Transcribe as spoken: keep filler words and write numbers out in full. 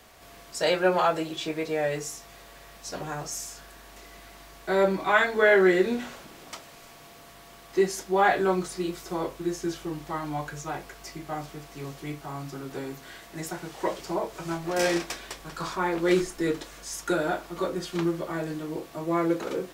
So even on my other YouTube videos, it's not my house. Um, I'm wearing this white long sleeve top. This is from Primark. It's like two pounds fifty or three pounds, one of those. And it's like a crop top. And I'm wearing like a high-waisted skirt. I got this from River Island a, a while ago.